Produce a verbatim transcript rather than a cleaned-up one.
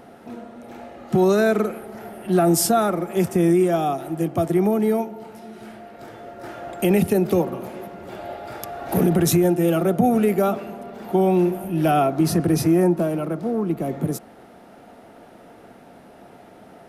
poder lanzar este Día del Patrimonio en este entorno, con el presidente de la República, con la vicepresidenta de la República, el presidente